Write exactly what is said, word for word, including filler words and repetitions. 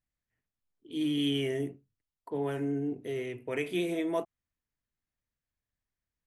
Y como en, eh, por X motivo